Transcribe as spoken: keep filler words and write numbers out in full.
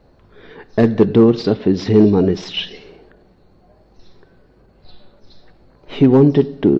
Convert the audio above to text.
at the doors of his Zen monastery. He wanted to